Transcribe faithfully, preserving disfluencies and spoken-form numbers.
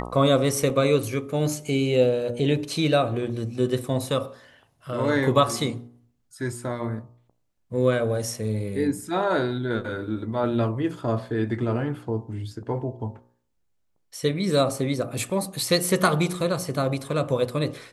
Quand il y avait Ceballos, je pense, et, euh, et le petit là, le, le- le défenseur euh, Oui, oui, Cubarsí. c'est ça, oui. Ouais, ouais, Et c'est. ça, le- le- bah, l'arbitre a fait déclarer une faute, je sais pas pourquoi. C'est bizarre, c'est bizarre. Je pense que c'est- cet arbitre-là, cet arbitre-là, pour être honnête.